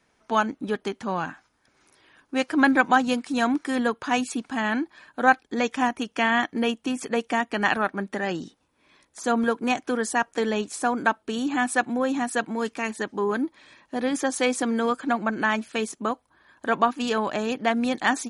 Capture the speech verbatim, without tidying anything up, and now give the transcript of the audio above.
ព័ន្ធយុត្តិធម៌វាគ្មិនរបស់យើងខ្ញុំគឺលោកផៃស៊ីផានរដ្ឋលេខាធិការនៃទីស្តីការគណៈរដ្ឋមន្ត្រីសូមលោកអ្នកទូរស័ព្ទទៅលេខศูนย์ หนึ่ง สอง ห้า หนึ่ง ห้า หนึ่ง เก้า สี่ឬសរសេរសំណួរក្នុងបណ្ដាញ Facebook របស់ វី អូ เอ ដែលមានអាស